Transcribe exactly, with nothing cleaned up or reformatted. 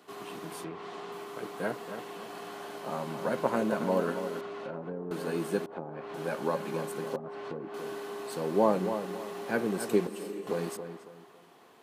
as you can see, right there. Um, right behind that motor, uh, there was a zip tie that rubbed against the glass plate. So one, having this cable in place